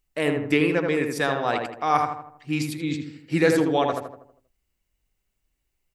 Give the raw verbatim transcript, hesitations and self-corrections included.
And Dana made it sound like, ah, he's, he's he doesn't want to